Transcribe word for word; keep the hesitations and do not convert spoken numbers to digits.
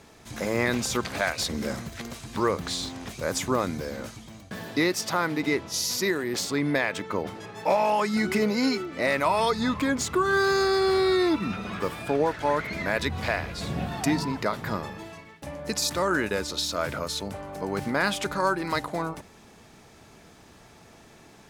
And surpassing them. Brooks, let's run there. It's time to get seriously magical. All you can eat and all you can scream! The four-park Magic Pass. Disney dot com. It started as a side hustle, but with MasterCard in my corner,